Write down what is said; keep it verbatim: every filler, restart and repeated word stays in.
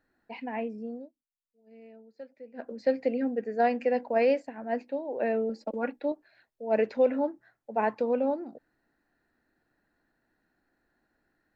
إحنا عايزينه، ووصلت ل وصلت ليهم بdesign كده كويس عملته آآ وصورته ووريته لهم وبعته لهم.